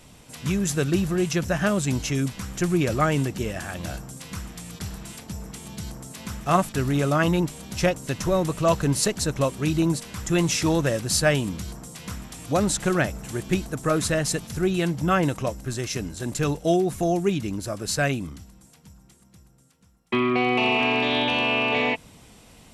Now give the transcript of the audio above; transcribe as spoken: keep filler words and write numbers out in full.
Use the leverage of the housing tube to realign the gear hanger. After realigning, check the twelve o'clock and six o'clock readings to ensure they're the same. Once correct, repeat the process at three and nine o'clock positions until all four readings are the same.